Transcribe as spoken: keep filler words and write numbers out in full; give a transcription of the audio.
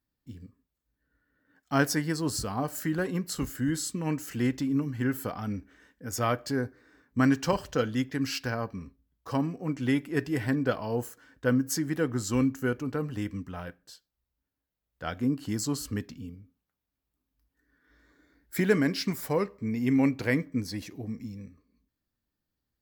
ihm. Als er Jesus sah, fiel er ihm zu Füßen und flehte ihn um Hilfe an. Er sagte: »Meine Tochter liegt im Sterben. Komm und leg ihr die Hände auf, damit sie wieder gesund wird und am Leben bleibt.« Da ging Jesus mit ihm. Viele Menschen folgten ihm und drängten sich um ihn.